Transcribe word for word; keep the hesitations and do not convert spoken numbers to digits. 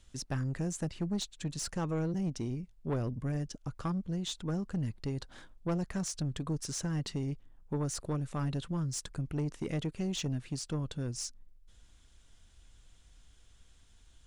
his bankers that he wished to discover a lady, well-bred, accomplished, well-connected, well-accustomed to good society, who was qualified at once to complete the education of his daughters.